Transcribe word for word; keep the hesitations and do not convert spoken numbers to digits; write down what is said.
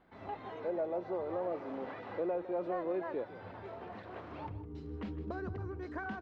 Έλα, Λάζο, έλα μαζί μου. Έλα, χρειάζομαι βοήθεια.